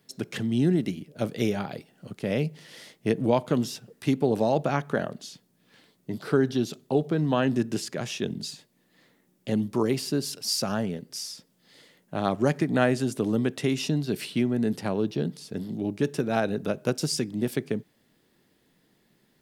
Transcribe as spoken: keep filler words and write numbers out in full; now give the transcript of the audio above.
the community of A I, okay? It welcomes people of all backgrounds, encourages open-minded discussions, embraces science, uh, recognizes the limitations of human intelligence, and we'll get to that. that that's a significant